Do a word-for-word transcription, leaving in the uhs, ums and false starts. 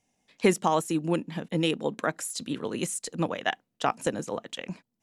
his policy wouldn't have enabled Brooks to be released in the way that Johnson is alleging.